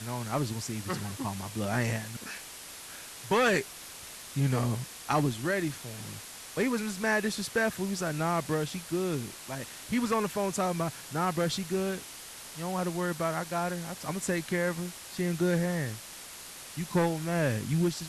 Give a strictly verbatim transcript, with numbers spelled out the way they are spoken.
No, I was gonna say he was gonna call my bluff. I ain't had no. But, you know, I was ready for him. But he was just mad disrespectful. He was like, nah, bro, she good. Like, he was on the phone talking about, nah, bro, she good. You don't have to worry about it. I got her. I'm gonna take care of her. She in good hands. You cold mad. You wish this